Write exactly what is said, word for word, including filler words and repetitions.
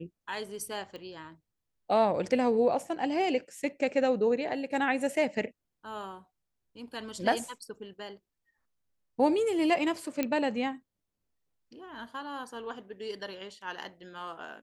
عايز يسافر يعني. اه قلت لها، وهو اصلا قالها لك سكه كده ودغري، قال لك انا عايزه اسافر. اه، يمكن مش لاقي بس نفسه في البلد. هو مين اللي لاقي نفسه في البلد يعني؟ يعني خلاص الواحد بده يقدر يعيش على قد ما